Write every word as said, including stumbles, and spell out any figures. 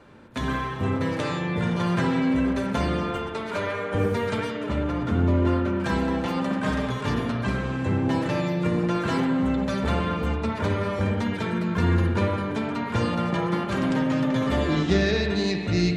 Γεννήθηκε